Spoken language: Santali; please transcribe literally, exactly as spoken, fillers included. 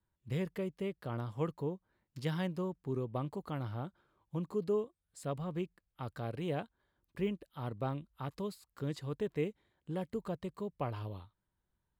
ᱰᱷᱮᱨᱠᱟᱭᱛᱮ ᱠᱟᱬᱟ ᱦᱚᱲᱠᱚ ᱡᱟᱦᱟᱸᱭ ᱫᱚ ᱯᱩᱨᱟᱹ ᱵᱟᱝᱠᱚ ᱠᱟᱬᱟᱜᱼᱟ, ᱩᱱᱠᱩ ᱫᱚ ᱥᱟᱵᱷᱟᱵᱤᱠ ᱟᱠᱟᱨ ᱨᱮᱭᱟᱜ ᱯᱨᱤᱱᱴ ᱟᱨᱵᱟᱝ ᱟᱛᱚᱥ ᱠᱟᱸᱪ ᱦᱚᱛᱮᱛᱮ ᱞᱟᱹᱴᱩ ᱠᱟᱛᱮ ᱠᱚ ᱯᱟᱲᱦᱟᱣᱼᱟ ᱾